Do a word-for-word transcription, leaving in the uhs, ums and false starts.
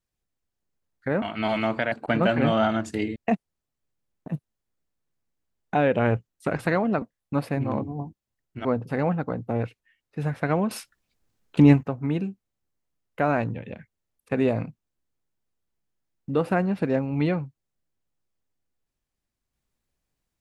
creo. No, no, no creas No cuentas creo. no dan así. A ver, a ver, sa- sacamos la, no sé, no, Mm, no, no. cuenta, saquemos la cuenta, a ver, si sa- sacamos quinientos mil cada año ya, serían, dos años serían un millón,